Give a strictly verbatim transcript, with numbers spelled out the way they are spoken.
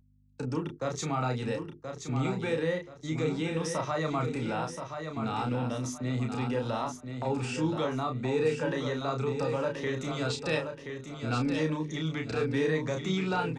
ದುಡ್ಡು ಖರ್ಚು ಮಾಡಾಗಿದೆ. ನೀವು ಬೇರೆ ಈಗ ಏನು ಸಹಾಯ ಮಾಡ್ತಿಲ್ಲ. ನಾನು ನನ್ನ ಸ್ನೇಹಿತರಿಗೆಲ್ಲ ಅವ್ರ ಶೂಗಳನ್ನ ಬೇರೆ ಕಡೆ ಎಲ್ಲಾದ್ರೂ ತಗೊಳಕ್ ಹೇಳ್ತೀನಿ ಅಷ್ಟೇ. ನಮ್ಗೇನು ಇಲ್ ಬಿಟ್ರೆ ಬೇರೆ ಗತಿ ಇಲ್ಲ ಅಂತ.